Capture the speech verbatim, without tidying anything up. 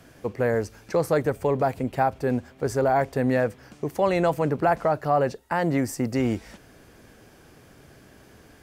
Players, just like their fullback and captain Vasily Artemyev, who funnily enough went to Blackrock College and U C D.